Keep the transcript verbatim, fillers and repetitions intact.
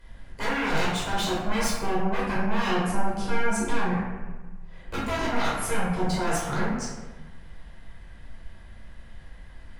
The age measured mostly in withered nails on the king's ear, but they did not sink into his heart.